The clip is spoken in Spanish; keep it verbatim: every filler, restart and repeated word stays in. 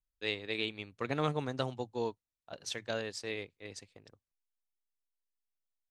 de, de gaming. ¿Por qué no me comentas un poco acerca de ese, ese género?